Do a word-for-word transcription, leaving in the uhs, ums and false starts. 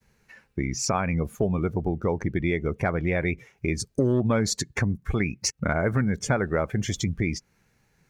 The signing of former Liverpool goalkeeper Diego Cavalieri is almost complete. Uh, over in the Telegraph, interesting piece.